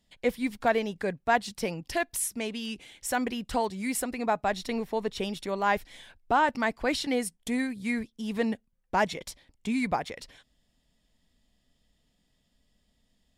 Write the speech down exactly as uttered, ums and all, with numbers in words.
If you've got any good budgeting tips, maybe somebody told you something about budgeting before that changed your life. But my question is, do you even budget? Do you budget?